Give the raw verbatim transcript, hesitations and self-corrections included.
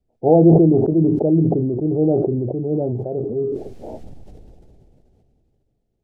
هو دخل وفضل يتكلم كلمتين هنا وكلمتين هنا ومش عارف ايه.